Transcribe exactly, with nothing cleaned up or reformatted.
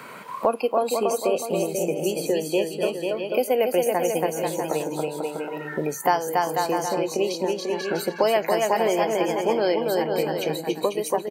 porque consiste en el servicio directo que se le presta al Señor Supremo. El estado de conciencia de Krishna no se puede alcanzar mediante ninguno de los anteriores tipos de